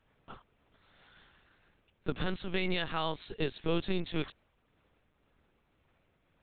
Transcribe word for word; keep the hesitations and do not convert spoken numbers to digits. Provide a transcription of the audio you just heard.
The Pennsylvania House is voting to